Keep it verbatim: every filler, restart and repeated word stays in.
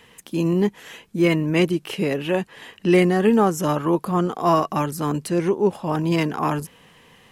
این ین مدیکر لنرین آزار رو کان آرزانتر و خانین آرز